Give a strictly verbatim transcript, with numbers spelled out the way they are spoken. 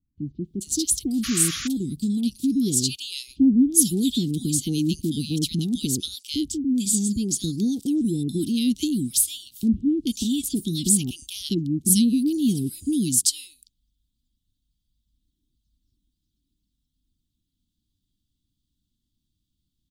It's just a quick sample recording from my studio. So when I voice anything for you through the voice market, this is an example of the raw audio that you receive. And here's a five second gap so you can hear the ring noise too.